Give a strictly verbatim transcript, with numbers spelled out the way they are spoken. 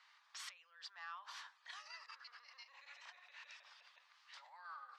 sailor's mouth. Or